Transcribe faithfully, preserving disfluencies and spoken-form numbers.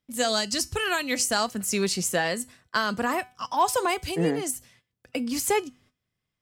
Zilla, just put it on yourself and see what she says. Um, but I also, my opinion mm-hmm. is, you said